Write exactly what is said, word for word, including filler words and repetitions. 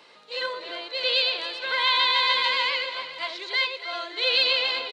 You may be as brave as you make believe.